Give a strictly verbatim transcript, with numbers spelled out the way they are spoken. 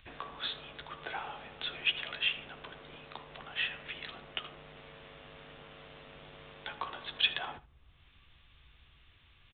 Jako snídku trávy, co ještě leží na potníku po našem výletu. Nakonec přidám